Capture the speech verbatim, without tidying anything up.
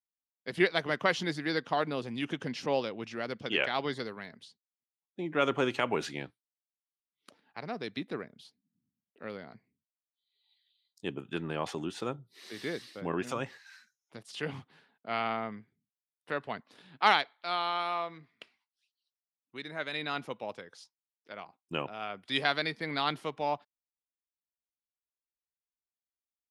If you're like, my question is, if you're the Cardinals and you could control it, would you rather play yeah. the Cowboys or the Rams? I think you'd rather play the Cowboys again. I don't know. They beat the Rams early on. Yeah, but didn't they also lose to them? They did. But, more recently? You know, that's true. Um, fair point. All right. Um, we didn't have any non-football takes at all. No. Uh, do you have anything non-football?